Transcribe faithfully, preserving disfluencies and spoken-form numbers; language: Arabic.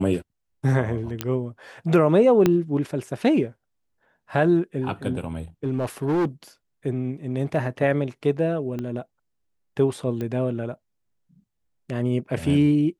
مية. اللي جوه الدرامية وال... والفلسفية. هل ال... حبكة ال- درامية. المفروض ان ان انت هتعمل كده ولا لا، توصل لده ولا لا؟ يعني يبقى في تمام.